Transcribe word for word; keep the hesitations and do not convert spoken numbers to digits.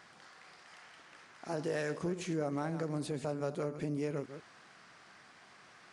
al de Ayacucho, a Mangamo, Monseñor Salvador Piñero.